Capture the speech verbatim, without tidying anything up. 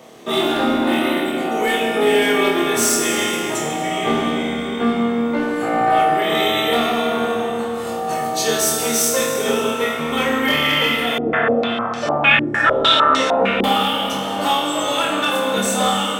How wonderful the song.